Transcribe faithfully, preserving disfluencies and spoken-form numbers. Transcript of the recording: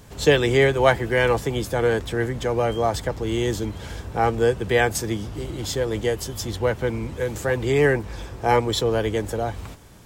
Certainly here at the WACA ground, I think he's done a terrific job over the last couple of years, and um, the, the bounce that he, he certainly gets, it's his weapon and friend here, and um, we saw that again today.